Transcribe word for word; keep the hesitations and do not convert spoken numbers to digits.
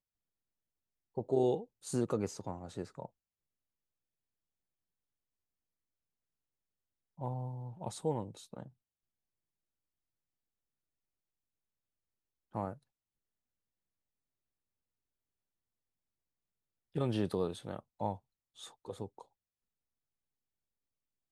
ここ数ヶ月とかの話ですか？ああー、あ、そうなんですね。はい。よんじゅうとかですね。あ、そっかそっか。